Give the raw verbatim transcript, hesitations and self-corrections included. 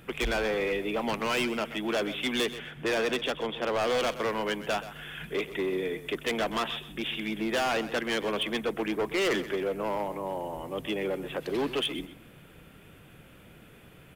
porque en la de, digamos, no hay una figura visible de la derecha conservadora pro noventa este, que tenga más visibilidad en términos de conocimiento público que él, pero no, no, no tiene grandes atributos y